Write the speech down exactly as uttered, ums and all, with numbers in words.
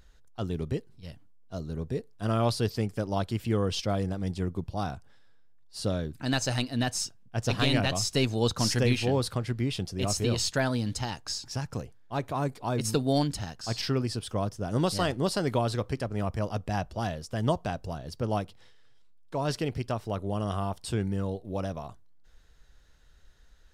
A little bit. Yeah. A little bit. And I also think that, like, if you're Australian, that means you're a good player. So And that's a hang and that's that's a again, hangover. That's Steve Waugh's contribution. Steve Waugh's contribution to the it's I P L. It's the Australian tax. Exactly. I, I, I, it's the Warne tax. I truly subscribe to that. And I'm not yeah. saying I'm not saying the guys who got picked up in the I P L are bad players. They're not bad players, but like guys getting picked up for like one and a half, two mil, whatever.